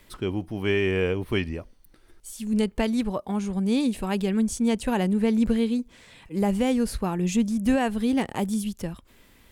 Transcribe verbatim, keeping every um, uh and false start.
ce que vous pouvez, vous pouvez dire. Si vous n'êtes pas libre en journée, il fera également une signature à la Nouvelle Librairie la veille au soir, le jeudi deux avril à dix-huit heures.